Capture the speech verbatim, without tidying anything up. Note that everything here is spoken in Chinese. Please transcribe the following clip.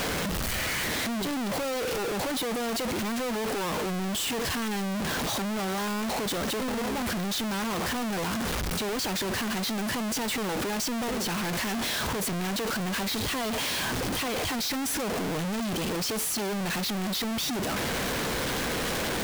就你会我我会觉得，就比方说，如果我们去看红楼啊，或者就红楼梦肯定是蛮好看的啦。就我小时候看还是能看得下去的，我不知道现在的小孩看会怎么样，就可能还是太太太生涩古文了一点，有些词语用的还是蛮生僻的。